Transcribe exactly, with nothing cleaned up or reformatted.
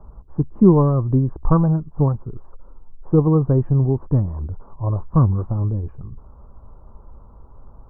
Secure of these permanent sources, civilization will stand on a firmer foundation.